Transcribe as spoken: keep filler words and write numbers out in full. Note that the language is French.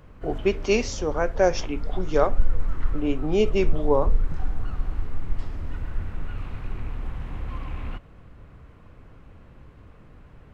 Au pété se rattachent les couillas, les niais des bois.